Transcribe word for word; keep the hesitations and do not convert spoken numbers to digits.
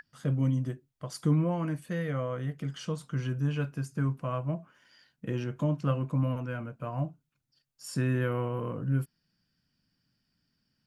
Très bonne idée. Parce que moi, en effet, euh, il y a quelque chose que j'ai déjà testé auparavant et je compte la recommander à mes parents. C'est euh, le